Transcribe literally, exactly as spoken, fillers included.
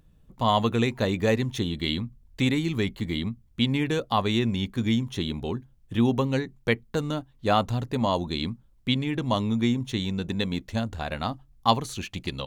പാവകളെ കൈകാര്യം ചെയ്യുകയും തിരയിൽ വയ്ക്കുകയും പിന്നീട് അവയെ നീക്കുകയും ചെയ്യുമ്പോൾ രൂപങ്ങൾ പെട്ടെന്ന് യാഥാർത്ഥ്യമാവുകയും പിന്നീട് മങ്ങുകയും ചെയ്യുന്നതിന്റെ മിഥ്യാധാരണ അവർ സൃഷ്ടിക്കുന്നു.